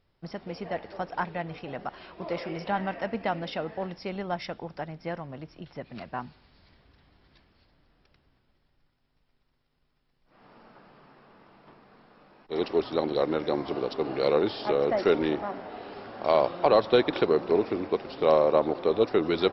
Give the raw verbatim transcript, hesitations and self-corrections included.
მისად მისი დაკითხვაც არ განიხილება. უტეშვილის განმარტებით დამნაშავე პოლიციელი ლაშა კურტანიძეა, რომელიც იძებნება. ეჭვი სილამზე არ გამოძება დაწყებული არ არის ჩვენი არა არც დაიკითხება იმიტომ რომ ჩვენ ვთქვათ რა რა მოხდა და ჩვენ ვეძებ